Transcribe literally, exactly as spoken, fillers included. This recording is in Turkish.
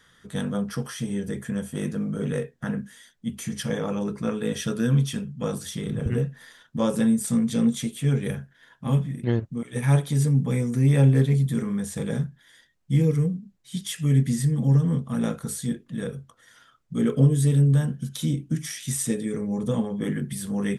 Yani ben çok şehirde künefe yedim, böyle hani iki üç ay aralıklarla yaşadığım için bazı Hı hı. şeylerde bazen insanın canı çekiyor ya. Abi Evet. böyle herkesin bayıldığı yerlere gidiyorum mesela. Yiyorum, hiç böyle bizim oranın alakası yok. Böyle on üzerinden iki üç hissediyorum orada, ama böyle bizim oraya